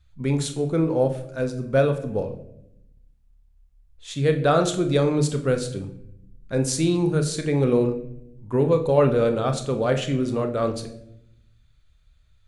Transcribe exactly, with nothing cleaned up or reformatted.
being spoken of as the belle of the ball. She had danced with young Mister Preston, and seeing her sitting alone, Grover called her and asked her why she was not dancing.